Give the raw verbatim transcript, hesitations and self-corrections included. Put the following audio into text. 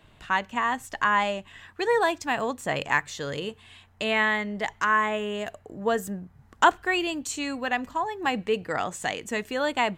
podcast. I really liked my old site, actually, and I was upgrading to what I'm calling my big girl site. So I feel like I